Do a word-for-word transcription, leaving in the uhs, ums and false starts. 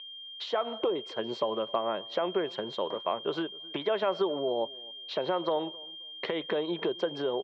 相对成熟的方案，相对成熟的方案就是比较像是我想象中可以跟一个政治人物